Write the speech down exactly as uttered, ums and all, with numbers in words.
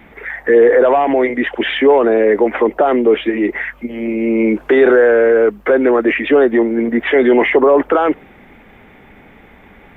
eh, eravamo in discussione, confrontandosi mh, per eh, prendere una decisione di un'indizione di uno sciopero a oltranza.